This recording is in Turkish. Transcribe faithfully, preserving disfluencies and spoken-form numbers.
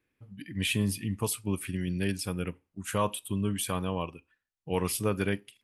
Mission Impossible filmindeydi sanırım. Uçağa tutunduğu bir sahne vardı. Orası da direkt